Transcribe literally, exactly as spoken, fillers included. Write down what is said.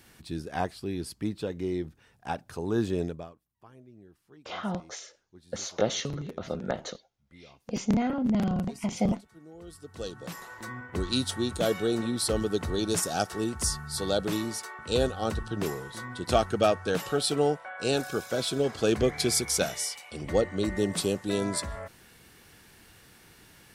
which is actually a speech I gave at Collision about finding your frequency. Talks, especially of a metal, is now known this as an Entrepreneurs the Playbook, where each week I bring you some of the greatest athletes, celebrities, and entrepreneurs to talk about their personal and professional playbook to success and what made them champions